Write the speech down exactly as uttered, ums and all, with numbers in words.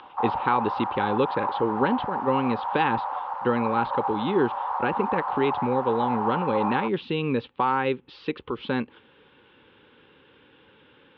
is how the C P I looks at it. So rents weren't growing as fast during the last couple of years, but I think that creates more of a long runway. And now you're seeing this five, six percent